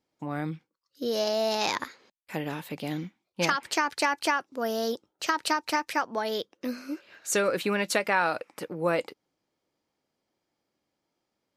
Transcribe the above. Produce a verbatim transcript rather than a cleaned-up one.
Warm? Yeah. Cut it off again. Yeah. Chop, chop, chop, chop, wait. Chop, chop, chop, chop, wait. So if you want to check out what